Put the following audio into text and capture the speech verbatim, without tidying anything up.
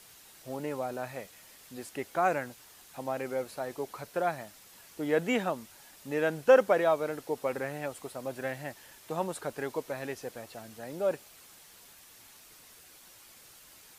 होने वाला है, जिसके कारण हमारे व्यवसाय को खतरा है। तो यदि हम निरंतर पर्यावरण को पढ़ रहे हैं, उसको समझ रहे हैं, तो हम उस खतरे को पहले से पहचान जाएंगे और